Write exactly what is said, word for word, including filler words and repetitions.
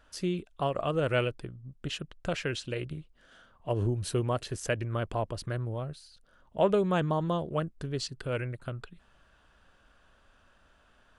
See our other relative, Bishop Tusher's lady, of whom so much is said in my papa's memoirs, although my mamma went to visit her in the country.